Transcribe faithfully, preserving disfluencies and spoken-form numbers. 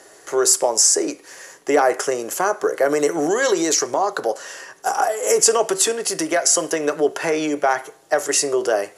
per response seat, the iClean fabric. I mean, it really is remarkable. Uh, it's an opportunity to get something that will pay you back every single day.